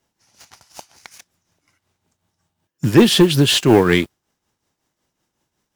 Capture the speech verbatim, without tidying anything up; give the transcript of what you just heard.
This is the story